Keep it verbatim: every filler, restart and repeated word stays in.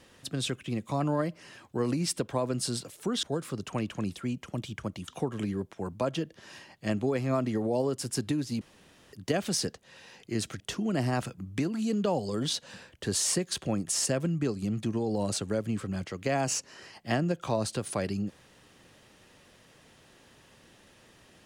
Minister Katrina Conroy released the province's first report for the twenty twenty-three twenty twenty quarterly report budget. And boy, hang on to your wallets, it's a doozy. Deficit is for two point five billion dollars to six point seven billion dollars due to a loss of revenue from natural gas and the cost of fighting